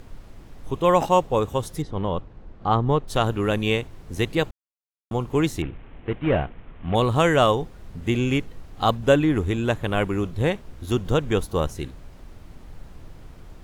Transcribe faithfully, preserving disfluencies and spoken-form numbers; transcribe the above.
সোতৰশ পঁয়ষষ্ঠি চনত আহমদ শ্বাহ দুৰাণীয়ে যেতিয়া আক্ৰমণ কৰিছিল, তেতিয়া মলহাৰ ৰাও দিল্লীত আব্দালী ৰোহিল্লা সেনাৰ বিৰুদ্ধে যুদ্ধত ব্যস্ত আছিল।